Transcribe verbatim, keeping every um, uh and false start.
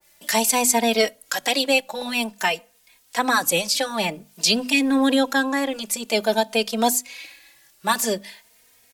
開催される語り部講演会、多摩全生園人権の森を考えるについて伺っていきます。まず、